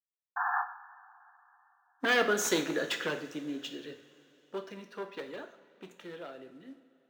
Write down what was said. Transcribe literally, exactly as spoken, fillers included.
Merhaba sevgili Açık Radyo dinleyicileri. Botanitopya'ya, bitkiler aleminin